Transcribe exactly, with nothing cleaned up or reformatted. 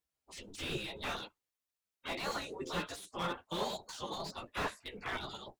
G and Y. Ideally, we'd like to spawn all calls of F in parallel,